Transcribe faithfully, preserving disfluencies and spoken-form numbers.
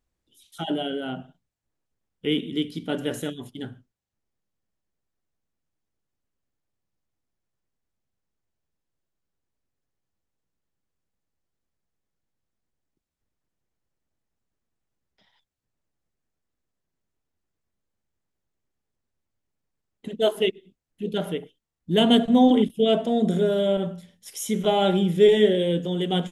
Ah, la- la- et l'équipe adversaire en finale. Tout à fait, tout à fait. Là maintenant, il faut attendre euh, ce qui va arriver euh, dans les matchs